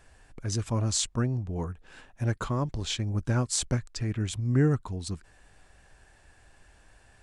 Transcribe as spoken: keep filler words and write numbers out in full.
as if on a springboard, and accomplishing without spectators miracles of